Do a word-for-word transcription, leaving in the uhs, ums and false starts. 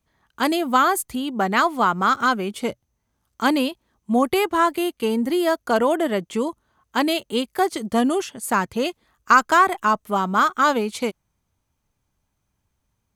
અને વાંસથી બનાવવામાં આવે છે અને મોટે ભાગે કેન્દ્રીય કરોડરજ્જુ અને એક જ ધનુષ સાથે આકાર આપવામાં આવે છે.